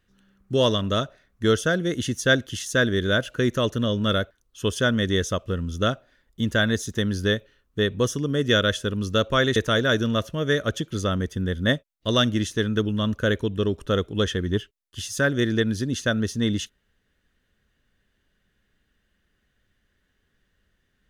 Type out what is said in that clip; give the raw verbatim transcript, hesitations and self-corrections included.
Bu alanda görsel ve işitsel kişisel veriler kayıt altına alınarak sosyal medya hesaplarımızda, internet sitemizde ve basılı medya araçlarımızda paylaş detaylı aydınlatma ve açık rıza metinlerine, alan girişlerinde bulunan kare kodları okutarak ulaşabilir, kişisel verilerinizin işlenmesine ilişkin